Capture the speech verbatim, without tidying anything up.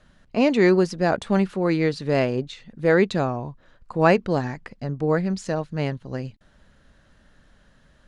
Andrew was about twenty-four years of age, very tall, quite black, and bore himself manfully.